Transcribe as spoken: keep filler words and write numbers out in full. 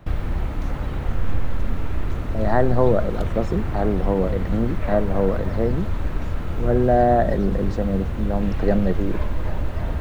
هل هو الأطلسي، هل هو الهندي، هل هو الهادي، ولا ال- الشمالي اللي هم تجمع فيه؟